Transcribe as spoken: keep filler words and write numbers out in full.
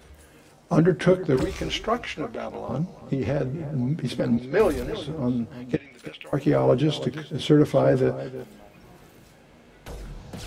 undertook the reconstruction of Babylon. He had he spent millions on getting the best archaeologists to certify the